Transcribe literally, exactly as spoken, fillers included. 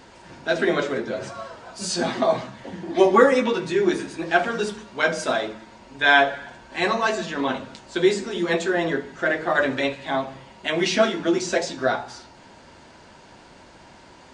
That's pretty much what it does. So what we're able to do is it's an effortless website that analyzes your money. So basically you enter in your credit card and bank account, and we show you really sexy graphs.